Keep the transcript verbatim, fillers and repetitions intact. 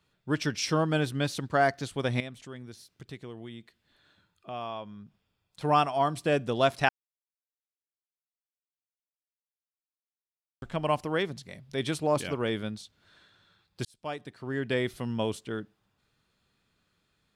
Richard Sherman has missed some practice with a hamstring this particular week. Um, Teron Armstead, the left tackle, are coming off the Ravens game. They just lost yeah. to the Ravens, despite the career day from Mostert.